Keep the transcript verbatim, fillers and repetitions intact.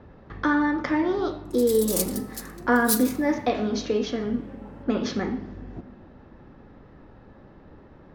Um, currently in um, business administration management.